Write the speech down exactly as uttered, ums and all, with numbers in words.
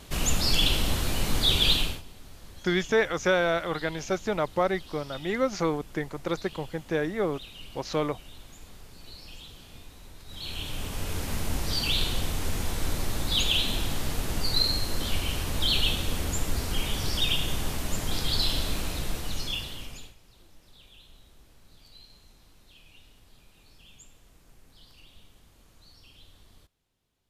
¿Tuviste, o sea, organizaste una party con amigos o te encontraste con gente ahí o, o solo?